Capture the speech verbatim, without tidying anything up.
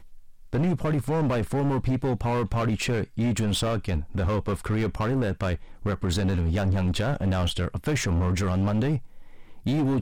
The new party formed by former People Power Party chair Lee Jun-seok, the Hope of Korea party led by Representative Yang Hyang-ja, announced their official merger on Monday. Lee will